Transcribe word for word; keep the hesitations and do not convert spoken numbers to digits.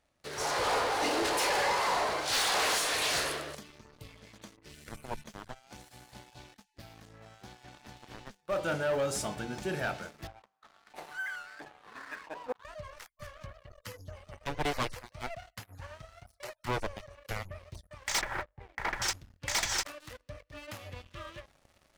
But then there was something that did happen.